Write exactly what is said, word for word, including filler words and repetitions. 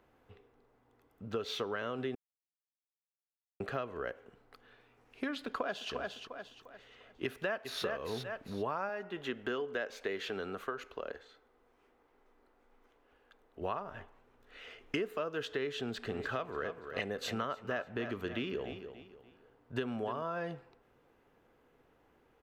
the surrounding cover it. Here's the question. If that's if so, that's, that's, why did you build that station in the first place? Why? If other stations can cover it and it's not that big of a deal, then why